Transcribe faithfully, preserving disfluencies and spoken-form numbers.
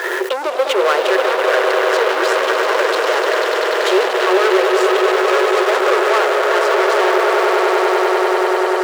Individualize your effort so you see color together. Jade Color Race. Number one customer satisfaction.